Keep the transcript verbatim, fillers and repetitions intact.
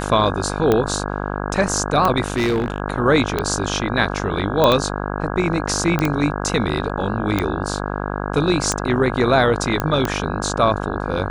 stepfather's horse, Tess Darbyfield, courageous as she naturally was, had been exceedingly timid on wheels. The least irregularity of motion startled her.